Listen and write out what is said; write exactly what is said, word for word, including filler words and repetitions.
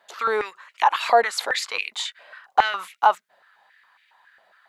through that hardest first stage of of